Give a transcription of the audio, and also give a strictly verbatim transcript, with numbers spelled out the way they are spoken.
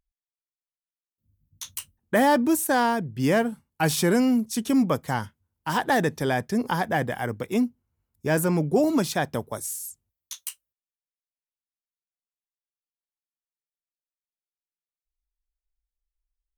Ɗaya bisa biyar, ashirin cikin baka, a haɗa da talatin a haɗa da arba'in, ya zama goma sha takwas.